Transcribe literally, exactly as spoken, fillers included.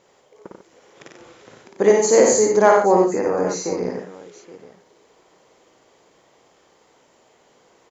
принцесса и дракон первая серия